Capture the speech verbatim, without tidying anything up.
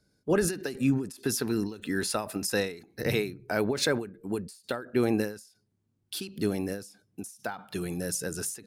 What is it that you would specifically look at yourself and say, hey, I wish I would, would start doing this, keep doing this, and stop doing this as a